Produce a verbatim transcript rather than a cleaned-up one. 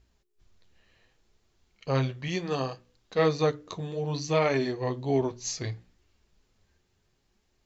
альбина казакмурзаева горцы